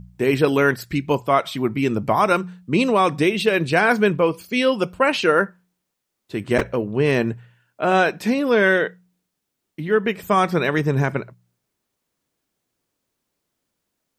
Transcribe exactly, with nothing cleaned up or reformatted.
Deja learns people thought she would be in the bottom. Meanwhile, Deja and Jasmine both feel the pressure to get a win. Uh, Taylor, your big thoughts on everything that happened?